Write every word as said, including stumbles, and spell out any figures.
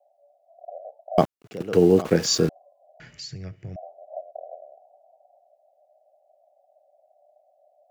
Dover Crescent, Singapore.